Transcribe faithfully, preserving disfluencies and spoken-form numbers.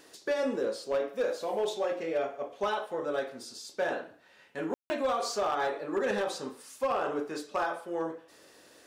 suspend this like this, almost like a, a platform that I can suspend. And we're going to go outside and we're going to have some fun with this platform.